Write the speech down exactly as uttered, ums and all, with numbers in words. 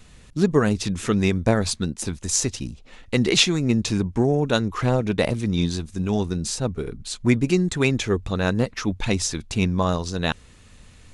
Liberated from the embarrassments of the city, and issuing into the broad, uncrowded avenues of the northern suburbs, we begin to enter upon our natural pace of ten miles an hour.